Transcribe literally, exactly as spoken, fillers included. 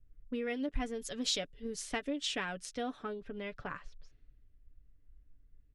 We were in the presence of a ship whose severed shrouds still hung from their clasps.